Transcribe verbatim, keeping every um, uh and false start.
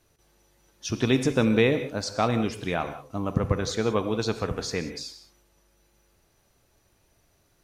S'utilitza també a escala industrial, en la preparació de begudes efervescents.